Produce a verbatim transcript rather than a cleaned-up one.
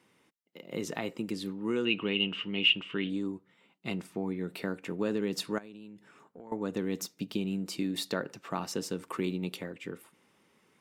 is I think is really great information for you and for your character, whether it's writing or whether it's beginning to start the process of creating a character.